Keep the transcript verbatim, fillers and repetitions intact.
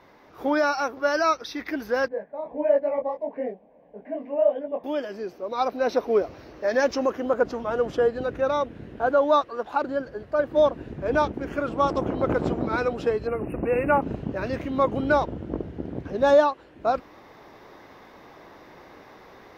خويا اقباله شي كنز هذاك خويا دابا باطو كاين الكنز الله اعلم اخويا العزيز ما عرفناش اخويا. يعني هانتوما كما كتشوفوا معنا مشاهدينا الكرام هذا هو البحر ديال الطيفور هنا في خرج باطو كما كتشوفوا معنا مشاهدينا المتبعين. يعني كما قلنا هنايا